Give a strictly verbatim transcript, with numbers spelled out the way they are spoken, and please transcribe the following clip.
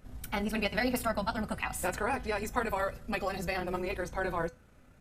And he's going to be at the very historical Butler Cookhouse. That's correct. Yeah, he's part of our, Michael and his band, Among the Acres, part of our